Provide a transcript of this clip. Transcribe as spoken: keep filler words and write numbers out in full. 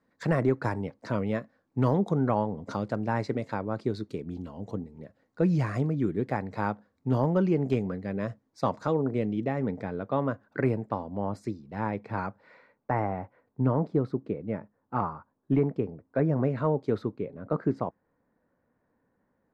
ขณะเดียวกันเนี่ยคราวนี้น้องคนรองของเขาจำได้ใช่ไหมครับว่าเคียวสุเกะมีน้องคนหนึ่งเนี่ยก็ย้ายมาอยู่ด้วยกันครับน้องก็เรียนเก่งเหมือนกันนะสอบเข้าโรงเรียนนี้ได้เหมือนกันแล้วก็มาเรียนต่อม.สี่ ได้ครับแต่น้องเคียวสุเกะเนี่ยอ่าเรียนเก่งก็ยังไม่เท่าเคียวสุเกะนะก็คือสอบ